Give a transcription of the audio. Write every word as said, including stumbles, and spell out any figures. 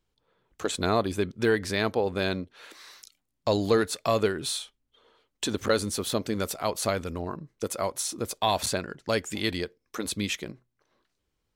personalities. They, their example then alerts others to the presence of something that's outside the norm, that's out, that's off-centered, like the idiot, Prince Mishkin.